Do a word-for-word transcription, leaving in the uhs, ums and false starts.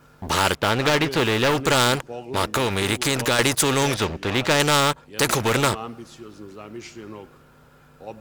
भारतांत गाडी चलयल्या उपरांत म्हाका अमेरिकेंत गाडी चलोवंक जमतली काय ना तें खबर ना.